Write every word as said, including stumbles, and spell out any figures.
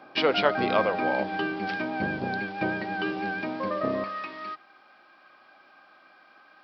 So check the other wall.